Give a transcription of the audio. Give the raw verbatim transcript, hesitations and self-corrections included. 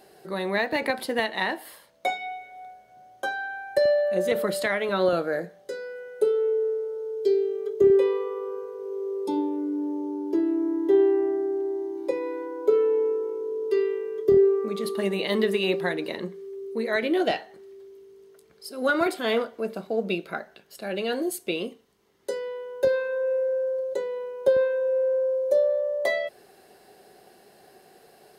We're going right back up to that F, as if we're starting all over. We just play the end of the A part again. We already know that. So one more time with the whole B part, starting on this B.